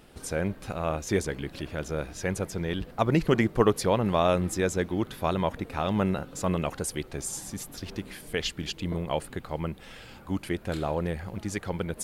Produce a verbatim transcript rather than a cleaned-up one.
Sehr, sehr glücklich, also sensationell. Aber nicht nur die Produktionen waren sehr, sehr gut, vor allem auch die Carmen, sondern auch das Wetter. Es ist richtig Festspielstimmung aufgekommen, gut Wetter, Laune und diese Kombination